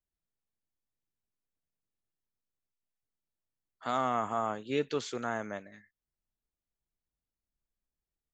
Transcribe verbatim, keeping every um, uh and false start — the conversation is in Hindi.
हाँ हाँ, ये तो सुना है मैंने।